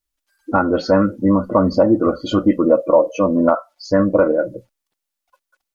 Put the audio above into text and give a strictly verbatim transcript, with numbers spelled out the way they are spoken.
Andersen dimostrò in seguito lo stesso tipo di approccio nella "Sempreverde".